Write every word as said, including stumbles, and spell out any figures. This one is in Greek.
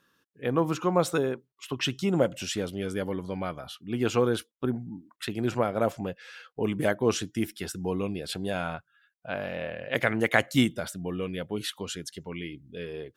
Ενώ βρισκόμαστε στο ξεκίνημα επί της ουσίας μιας διαβολοβδομάδας. Λίγες ώρες πριν ξεκινήσουμε να γράφουμε, ο Ολυμπιακός ιτήθηκε στην Πολόνια σε μια... Ε, έκανε μια κακή ήττα στην Πολόνια που έχει σηκώσει έτσι και πολύ ε,